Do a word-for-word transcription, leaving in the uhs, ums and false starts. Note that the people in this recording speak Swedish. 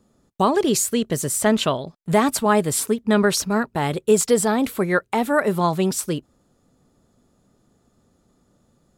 Quality sleep is essential. That's why the Sleep Number Smart Bed is designed for your ever-evolving sleep